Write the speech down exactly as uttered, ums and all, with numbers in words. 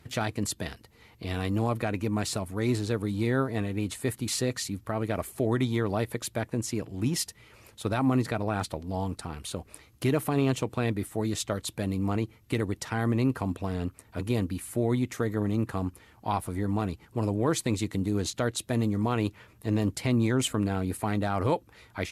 much I can spend. And I know I've got to give myself raises every year. And at age fifty-six, you've probably got a forty-year life expectancy at least. So that money's got to last a long time. So get a financial plan before you start spending money. Get a retirement income plan, again, before you trigger an income off of your money. One of the worst things you can do is start spending your money, and then ten years from now you find out, oh, I